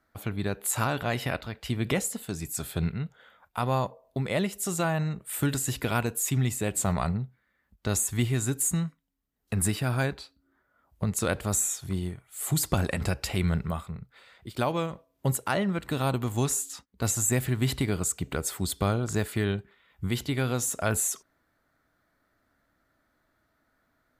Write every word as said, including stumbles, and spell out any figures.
wieder zahlreiche attraktive Gäste für sie zu finden. Aber um ehrlich zu sein, fühlt es sich gerade ziemlich seltsam an, dass wir hier sitzen, in Sicherheit und so etwas wie Fußball-Entertainment machen. Ich glaube, uns allen wird gerade bewusst, dass es sehr viel Wichtigeres gibt als Fußball, sehr viel Wichtigeres als